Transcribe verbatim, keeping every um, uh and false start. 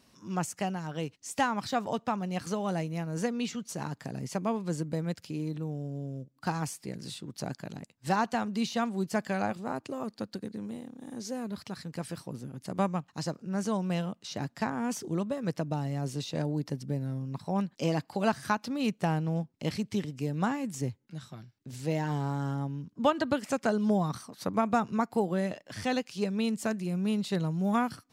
מסקנה, הרי סתם, עכשיו עוד פעם אני אחזור על העניין הזה, מישהו צעק עליי, סבבה, וזה באמת כאילו כעסתי על זה שהוא צעק עליי. ואת תעמדי שם והוא יצעק עלייך, ואת לא, אתה תגידי, זה, הלכת לך עם קפה חוזרת, סבבה. עכשיו, מה זה אומר? שהכעס הוא לא באמת הבעיה הזה שהוא יתעצבן לנו, נכון? אלא כל אחת מאיתנו, איך היא תרגמה את זה. נכון. וה... בוא נדבר קצת על מוח, סבבה, מה קורה? חלק ימין, צד ימין של המוח,